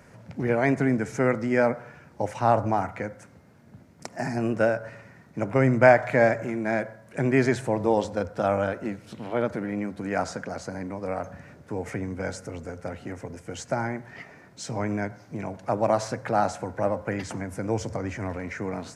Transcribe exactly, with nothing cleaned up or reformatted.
We are entering the third year of hard market. And uh, you know, going back uh, in, uh, and this is for those that are uh, relatively new to the asset class, and I know there are two or three investors that are here for the first time. So in uh, you know, our asset class for private placements and also traditional reinsurance